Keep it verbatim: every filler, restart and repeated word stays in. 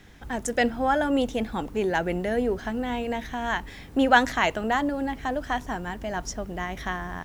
อาจจะเป็นเพราะว่าเรามีเทียนหอมกลิ่นลาเวนเดอร์อยู่ข้างในนะคะมีวางขายตรงด้านนู้นนะคะลูกค้าสามารถไปรับชมได้ค่ะ